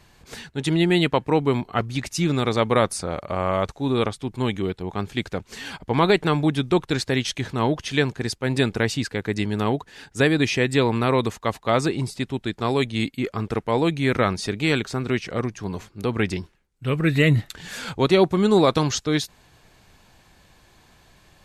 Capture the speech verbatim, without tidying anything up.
Но, тем не менее, попробуем объективно разобраться, откуда растут ноги у этого конфликта. Помогать нам будет доктор исторических наук, член-корреспондент Российской академии наук, заведующий отделом народов Кавказа Института этнологии и антропологии РАН Сергей Александрович Арутюнов. Добрый день. Добрый день. Вот я упомянул о том, что